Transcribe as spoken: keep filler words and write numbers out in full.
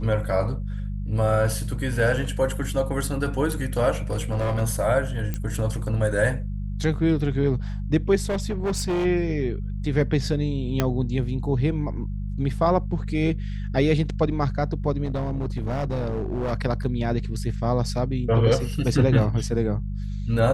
no mercado. Mas se tu quiser, a gente pode continuar conversando depois. O que tu acha? Pode te mandar uma mensagem, a gente continua trocando uma ideia. Tranquilo, tranquilo. Depois, só se você tiver pensando em, em algum dia vir correr, ma- me fala, porque aí a gente pode marcar, tu pode me dar uma motivada, ou aquela caminhada que você fala, sabe? Então vai ser, vai ser legal, Aham. vai ser legal. Não,